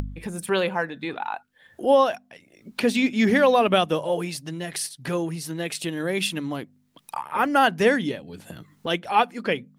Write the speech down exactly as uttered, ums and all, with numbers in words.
because it's really hard to do that. Well, because you, you hear a lot about the, oh, he's the next GOAT, he's the next generation. I'm like, I'm not there yet with him. Like, I, okay,